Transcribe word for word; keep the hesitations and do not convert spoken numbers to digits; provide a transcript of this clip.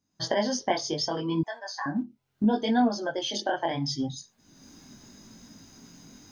Les tres espècies s'alimenten de sang no tenen les mateixes preferències.